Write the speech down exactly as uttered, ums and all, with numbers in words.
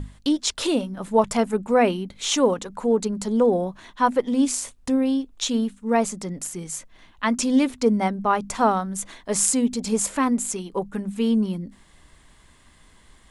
Each king of whatever grade should, according to law, have at least three chief residences, and he lived in them by terms as suited his fancy or convenience.